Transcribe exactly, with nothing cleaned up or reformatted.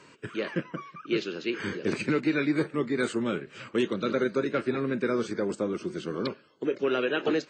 Ya, y eso es así. Ya. El que no quiere al líder no quiere a su madre. Oye, con tanta retórica al final no me he enterado si te ha gustado el sucesor o no. Hombre, pues la verdad con esto...